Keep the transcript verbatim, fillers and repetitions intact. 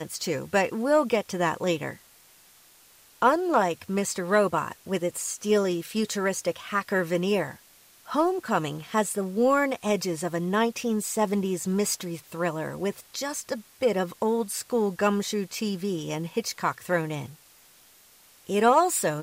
too, but we'll get to that later. Unlike Mister Robot with its steely, futuristic hacker veneer, Homecoming has the worn edges of a nineteen seventies mystery thriller with just a bit of old-school gumshoe T V and Hitchcock thrown in. It also